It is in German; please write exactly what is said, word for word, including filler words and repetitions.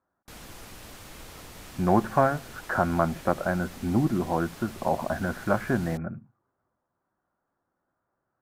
Notfalls kann man statt eines Nudelholzes auch eine Flasche nehmen.